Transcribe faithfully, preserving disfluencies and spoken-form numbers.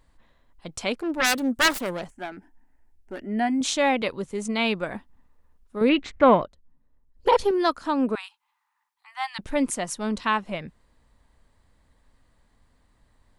had taken bread and butter with them, but none shared it with his neighbour, for each thought, "Let him look hungry, and then the princess won't have him."